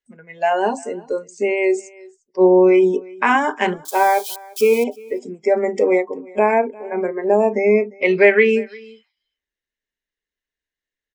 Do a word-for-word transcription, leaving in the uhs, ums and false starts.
mermeladas, entonces voy a anotar que definitivamente voy a comprar una mermelada de el berry